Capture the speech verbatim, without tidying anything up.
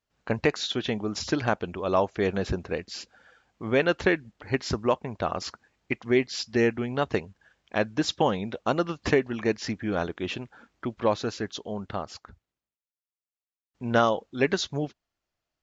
Context switching will still happen to allow fairness in threads. When a thread hits a blocking task, it waits there doing nothing. At this point, another thread will get C P U allocation to process its own task. Now, let us move